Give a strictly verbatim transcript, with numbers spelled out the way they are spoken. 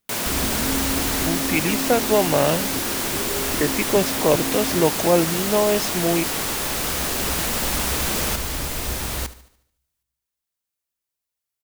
Utiliza goma de picos cortos, lo cual no es muy